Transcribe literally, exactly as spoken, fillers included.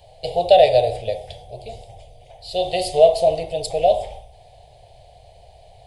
होता रहेगा reflect. Okay, so this works on the principle of